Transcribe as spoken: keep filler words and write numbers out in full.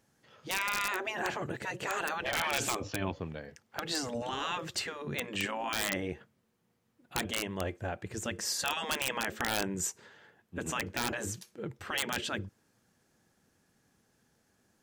Yeah, I mean, I don't know. God, I would. Yeah, I it's on sale someday. I would just love to enjoy a game like that because, like, so many of my friends, it's like that is pretty much like